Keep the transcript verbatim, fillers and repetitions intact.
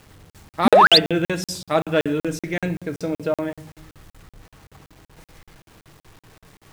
How did I do this? How did I do this again? Can someone tell me?